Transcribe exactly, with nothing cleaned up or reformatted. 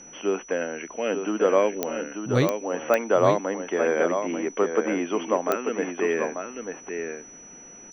Là, c'était, un, je crois, un deux dollars ou un deux dollars oui. ou un cinq dollars oui. même, oui. que, avec des, pas, pas des ours normales, mais c'était...